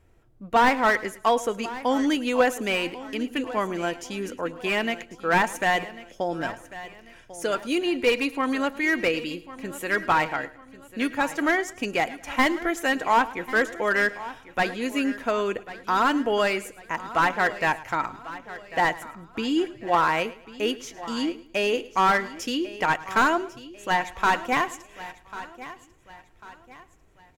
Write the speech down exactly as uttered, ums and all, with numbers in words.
ByHeart is also the only U S-made infant formula to use organic, grass-fed, whole milk. So if you need baby formula for your baby, consider ByHeart. New customers can get ten percent off your first order by using code ONBOYS at by heart dot com. That's B Y H E A R T dot com slash podcast.